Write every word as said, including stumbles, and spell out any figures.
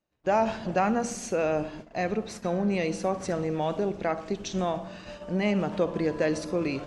Da, danas Evropska unija i socijalni model praktično nema to prijateljsko lice.